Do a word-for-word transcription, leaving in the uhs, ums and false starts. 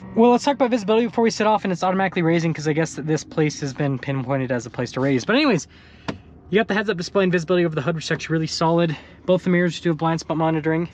Well, let's talk about visibility before we set off, and it's automatically raising because I guess that this place has been pinpointed as a place to raise. But anyways, you got the heads-up display and visibility over the hood, which is actually really solid. Both the mirrors do have blind spot monitoring.